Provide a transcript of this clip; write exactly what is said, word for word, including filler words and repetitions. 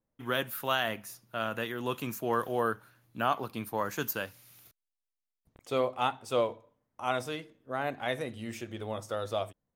red flags uh, that you're looking for or not looking for, I should say? So, uh, so honestly, Ryan, I think you should be the one to start us off.